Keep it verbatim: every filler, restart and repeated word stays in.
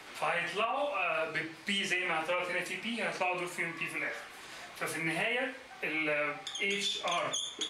فهيطلعوا ببي زي ما طلعت هنا في بي، هيطلعوا دول فيهم بي في الاخر. ففي النهايه ال اتش ار